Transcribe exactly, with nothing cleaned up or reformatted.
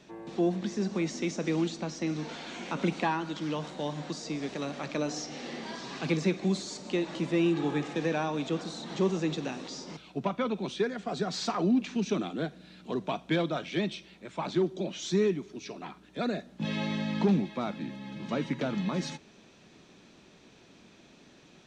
O povo precisa conhecer e saber onde está sendo aplicado de melhor forma possível aquela, aquelas, aqueles recursos que, que vêm do governo federal e de, outros, de outras entidades. O papel do conselho é fazer a saúde funcionar, não é? Agora, o papel da gente é fazer o conselho funcionar, é ou não é? Com o P A B, vai ficar mais